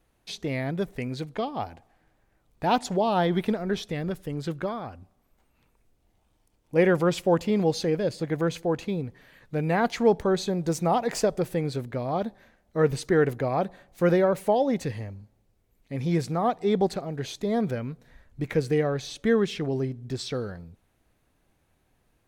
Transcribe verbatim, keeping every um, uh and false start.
understand the things of God. That's why we can understand the things of God. Later, verse fourteen will say this. Look at verse fourteen. The natural person does not accept the things of God, or the Spirit of God, for they are folly to him, and he is not able to understand them because they are spiritually discerned.